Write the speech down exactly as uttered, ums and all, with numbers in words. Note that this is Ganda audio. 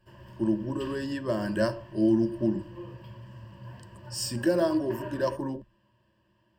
ku luguudo lw'eyibanda olukulu. Sigala ng'ovugira ku luguudo